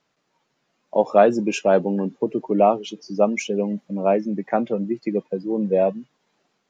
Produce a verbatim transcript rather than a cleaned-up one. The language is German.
Auch Reisebeschreibungen und protokollarische Zusammenstellungen von Reisen bekannter und wichtiger Personen werden